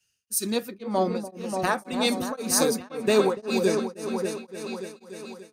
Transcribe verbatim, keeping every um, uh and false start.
significant moments happening in places they were either